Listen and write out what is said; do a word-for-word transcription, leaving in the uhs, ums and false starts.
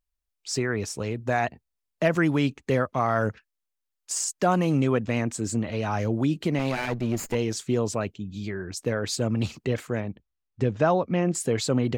seriously that every week there are stunning new advances in A I. A week in A I these days feels like years. There are so many different developments. There's so many